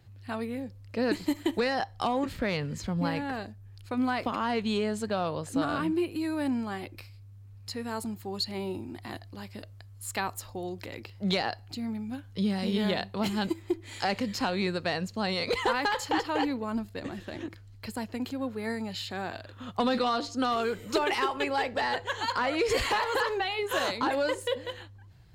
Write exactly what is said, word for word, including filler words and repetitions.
How are you? Good. We're old friends from like, yeah, from like five years ago or so. No, I met you in like two thousand fourteen at like a Scouts Hall gig. Yeah. Do you remember? Yeah, yeah. yeah. one hundred I could tell you the band's playing. I can tell you one of them, I think. Because I think you were wearing a shirt. Oh my gosh, no, don't out me like that. I used to, that was amazing. I was